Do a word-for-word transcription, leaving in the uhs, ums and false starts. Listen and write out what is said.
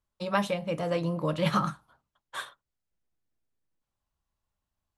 一半时间可以待在英国这样。